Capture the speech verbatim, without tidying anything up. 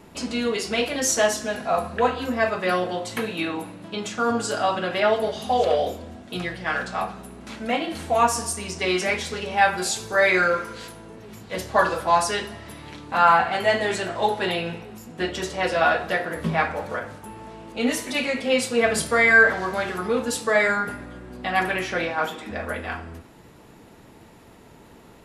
To do is make an assessment of what you have available to you in terms of an available hole in your countertop. Many faucets these days actually have the sprayer as part of the faucet, uh, and then there's an opening that just has a decorative cap over it. In this particular case, we have a sprayer, and we're going to remove the sprayer, and I'm going to show you how to do that right now.